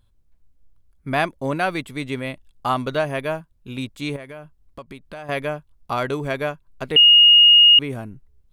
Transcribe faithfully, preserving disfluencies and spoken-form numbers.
Ma'am ਉਹਨਾਂ ਵਿੱਚ ਵੀ ਜਿਵੇਂ ਅੰਬ ਦਾ ਹੈਗਾ, ਲੀਚੀ ਹੈਗਾ, ਪਪੀਤਾ ਹੈਗਾ, ਆੜੂ ਹੈਗਾ ਅਤੇ ਵੀ ਹਨ।